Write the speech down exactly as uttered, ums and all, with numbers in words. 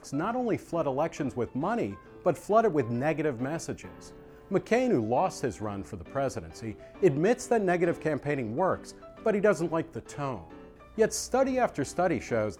not only flood elections with money, but flood it with negative messages. McCain, who lost his run for the presidency, admits that negative campaigning works, but he doesn't like the tone. Yet study after study shows